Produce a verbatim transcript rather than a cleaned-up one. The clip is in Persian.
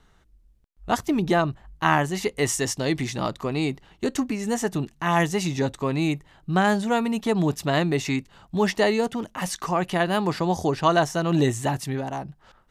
وقتی میگم ارزش استثنایی پیشنهاد کنید یا تو بیزنستون ارزش ایجاد کنید، منظورم اینه که مطمئن بشید مشتریاتون از کار کردن با شما خوشحال هستن و لذت میبرن.